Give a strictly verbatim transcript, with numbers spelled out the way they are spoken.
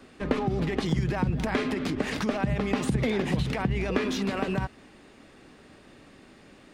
攻撃油断大敵暗闇の世界光が無視ならない